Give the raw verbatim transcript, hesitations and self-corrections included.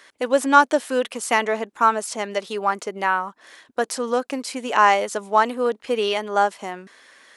It was not the food Cassandra had promised him that he wanted now, but to look into the eyes of one who would pity and love him.